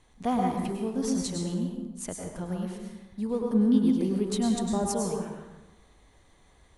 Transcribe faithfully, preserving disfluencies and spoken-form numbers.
Then, if you will listen to me, said the Caliph, you will immediately return to Balzora.